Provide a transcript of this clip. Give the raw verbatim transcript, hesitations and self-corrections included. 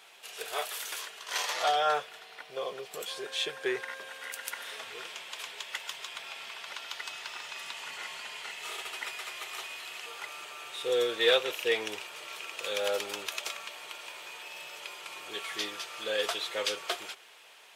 Is it hot? Uh, not as much as it should be. So the other thing um, which we later discovered